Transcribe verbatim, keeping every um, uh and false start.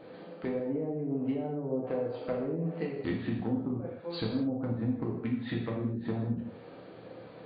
per avviare un dialogo trasparente. Esse encontros serão uma ocasião propícia para iniciar